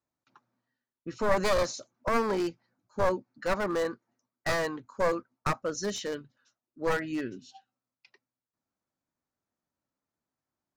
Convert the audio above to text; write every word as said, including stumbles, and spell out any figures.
Before this, only "government" and "opposition" were used.